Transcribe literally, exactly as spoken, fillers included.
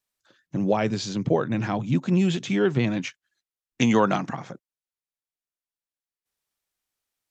and why this is important and how you can use it to your advantage in your nonprofit.